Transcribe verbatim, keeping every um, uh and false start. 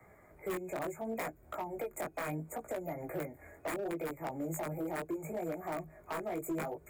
勸阻衝突、抗擊疾病、促進人權、保護地球免受氣候變遷嘅影響、捍衛自由、